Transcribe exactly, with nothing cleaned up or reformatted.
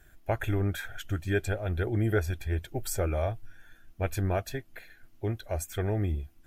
Backlund studierte an der Universität Uppsala Mathematik und Astronomie.